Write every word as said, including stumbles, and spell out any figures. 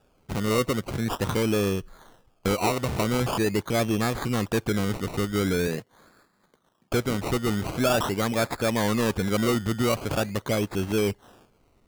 כנראה אתם צריכים להסתכל ארבע חמש בקרב עם ארסנל. טוטנהאם יש לסגל טוטנהאם סגל נפלא שגם רץ כמה עונות, הם גם לא איבדו אף אחד בקיץ הזה.